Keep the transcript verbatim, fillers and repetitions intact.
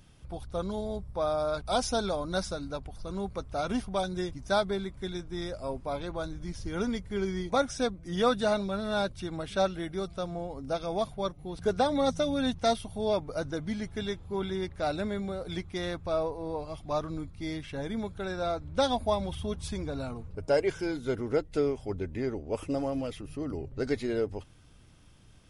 پښتنو په اصل او نسل د پښتنو په تاریخ باندې کتاب لیکل دي او پاغه باندې دي سیړنې کړې دي. برک صاحب یو جهان مننه چې مشال ریډیو ته مو دغه وخت ورکو. کدا مناسب ولې تاسو خو ادبي لیکل کولې، کالم لیکې په اخبارونو کې، شاعري مو کړې ده، دغه خو مو سوچ څنګه لاړو؟ د تاریخ ضرورت خو د ډیر وخت نه محسوسولو، ځکه چې